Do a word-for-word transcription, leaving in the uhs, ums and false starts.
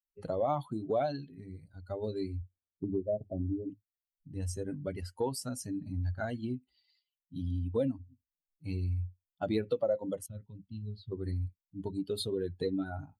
trabajo igual, eh, acabo de, de llegar también de hacer varias cosas en, en la calle y bueno, eh, abierto para conversar contigo sobre un poquito sobre el tema